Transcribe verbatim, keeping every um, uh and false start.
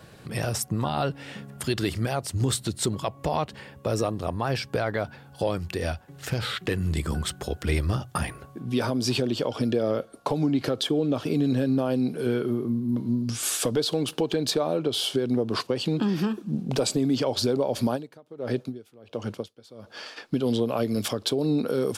Im ersten Mal, Friedrich Merz musste zum Rapport, bei Sandra Maischberger räumt er Verständigungsprobleme ein. Wir haben sicherlich auch in der Kommunikation nach innen hinein äh, Verbesserungspotenzial, das werden wir besprechen. Mhm. Das nehme ich auch selber auf meine Kappe, da hätten wir vielleicht auch etwas besser mit unseren eigenen Fraktionen äh,